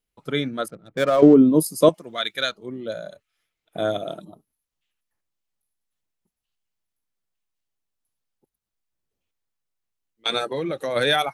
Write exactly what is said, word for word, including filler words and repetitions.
سطرين مثلا، هتقرا اول نص سطر وبعد كده هتقول آه ما انا بقول لك اه، هي على